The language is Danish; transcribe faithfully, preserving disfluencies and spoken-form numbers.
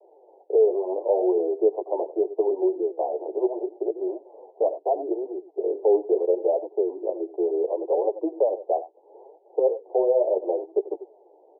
Øhm, og øh, derfor kommer til at stå imod hjælpejden, og det var hun helt sikkert inde. Så bare lige inden vi øh, forudser, hvordan verden ser ud om et, øh, om et år. Når det så er sagt, så tror jeg, at man skal